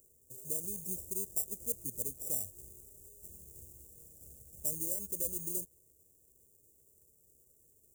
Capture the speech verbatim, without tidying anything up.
Dani justru tak ikut diperiksa. Panggilan ke Dani belum